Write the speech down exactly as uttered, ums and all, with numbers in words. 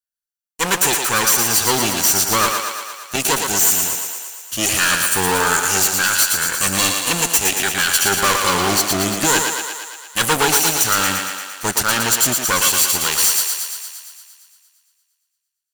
Imitate Christ in his holiness as well. Think of the zeal he had for his master, and then imitate your master by always doing good, never wasting time, for time is too precious to waste.